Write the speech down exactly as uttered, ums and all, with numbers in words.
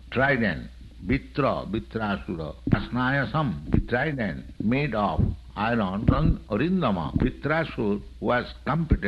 trident, Vitra, Vitrasura, Asnayasam, the trident made of iron, Rindama. Vitrasura was competent